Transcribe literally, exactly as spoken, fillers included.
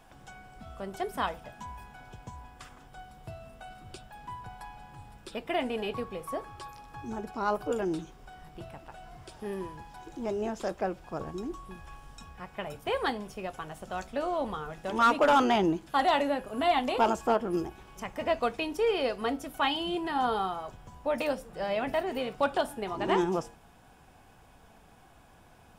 కొంచెం సాల్ట్. ఎక్కడండి native place? మాది పాలకొల్లు అండి. అది కథ. ఇవన్నీ ఒకసారి కలుపుకోవాలండి. అక్కడైతే మంచిగా పనస తోటలు, మామిడి తోటలు మాకు కూడా ఉన్నాయండి. అదే అడుగుదా, ఉన్నాయండి పనస తోటలు ఉన్నాయి. చక్కగా కొట్టించి మంచి ఫైన్ పొడి వస్తుంది, ఏమంటారు దీని పొట్టు వస్తుందేమో కదా.